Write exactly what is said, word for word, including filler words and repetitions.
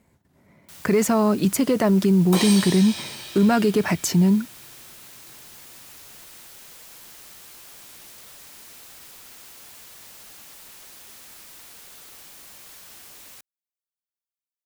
그래서 이 책에 담긴 모든 글은 음악에게 바치는